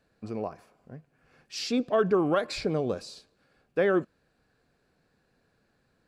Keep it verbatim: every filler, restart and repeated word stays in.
in life, right? Sheep are directionless. They are